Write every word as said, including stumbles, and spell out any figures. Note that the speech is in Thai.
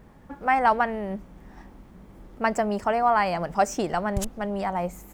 ไม่แล้วมันมันจะมีเขาเรียกว่าอะไรอ่ะเหมือนพอฉีดแล้วมันมันมีอะไร